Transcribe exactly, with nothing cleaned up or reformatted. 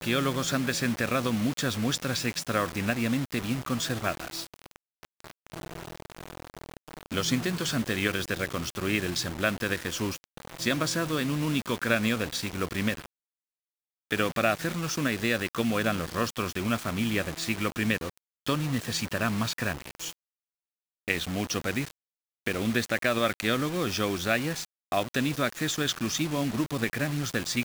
Arqueólogos han desenterrado muchas muestras extraordinariamente bien conservadas. Los intentos anteriores de reconstruir el semblante de Jesús se han basado en un único cráneo del siglo primero. Pero para hacernos una idea de cómo eran los rostros de una familia del siglo primero, Tony necesitará más cráneos. Es mucho pedir, pero un destacado arqueólogo, Joe Zayas, ha obtenido acceso exclusivo a un grupo de cráneos del siglo